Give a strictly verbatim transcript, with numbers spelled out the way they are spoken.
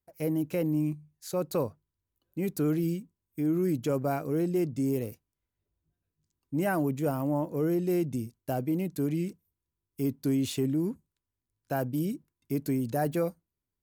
ẹnikẹ́ni sọ́tọ̀ nítorí irú ìjọba orílẹ̀-èdè rẹ̀ ní àwùjọ àwọn orílẹ̀-èdè tàbí nítorí ètò ìṣèlú tàbí ètò ìdájọ́.